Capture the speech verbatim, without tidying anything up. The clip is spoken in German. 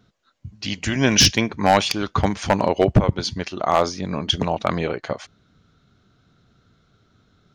Die Dünen-Stinkmorchel kommt von Europa bis Mittelasien und in Nordamerika vor.